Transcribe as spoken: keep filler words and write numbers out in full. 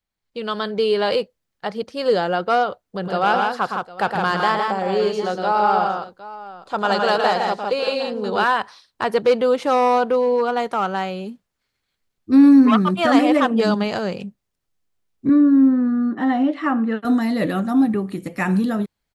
อยู่นอร์มันดีแล้วอีกอาทิตย์ที่เหลือแล้วก็เหมือนกับว่าขับกลับมาด้านปารีสแล้วก็ทำอะไรก็แล้วแต่ช้อปปิ้งหรือว่าอาจจะไปดูโชว์ดูอะไรต่ออะไรอืมว่าเขามีอะไรให้ทำเยอะไหมเอ่ยอืมอะไรให้ทำเยอะไหมเดี๋ยวเราต้องมาดูกิจกรรมที่เรา